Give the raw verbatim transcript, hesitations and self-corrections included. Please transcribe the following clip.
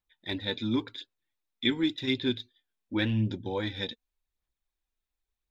and had looked irritated when the boy had